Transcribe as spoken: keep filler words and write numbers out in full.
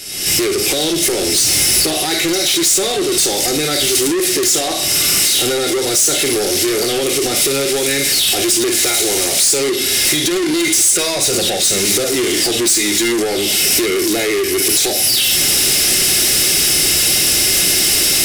where the palm fronds. So I can actually start at the top, and then I can just lift this up, and then I've got my second one. Here, when I want to put my third one in, I just lift that one up. So you don't need to start at the bottom, but you know, obviously you do want, you know, layered with the top.